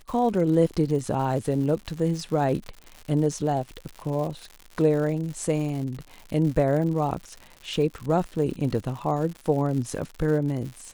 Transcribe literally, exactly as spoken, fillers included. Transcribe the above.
Calder lifted his eyes and looked to his right and his left across glaring sand and barren rocks shaped roughly into the hard forms of pyramids.